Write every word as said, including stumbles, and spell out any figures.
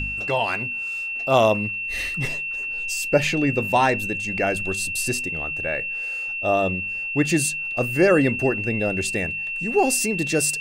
gone. Um, especially the vibes that you guys were subsisting on today. Um, which is a very important thing to understand. You all seem to just